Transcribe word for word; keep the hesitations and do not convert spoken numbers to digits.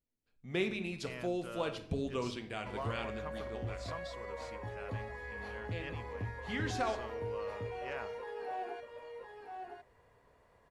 maybe needs a and, full-fledged uh, bulldozing down to the ground and then rebuild that. Some sort of seat padding in there and anyway. Here's how. So, uh,